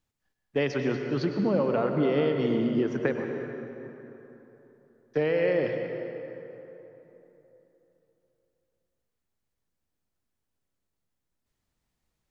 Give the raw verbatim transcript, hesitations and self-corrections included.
De eso, yo, yo soy como de orar bien y, y ese tema. Sí,